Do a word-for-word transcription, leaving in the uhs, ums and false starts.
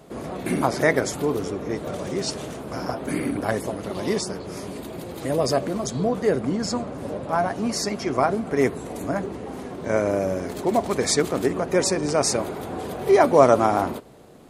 As regras todas do direito trabalhista, da reforma trabalhista, elas apenas modernizam para incentivar o emprego, né? Como aconteceu também com a terceirização. E agora, na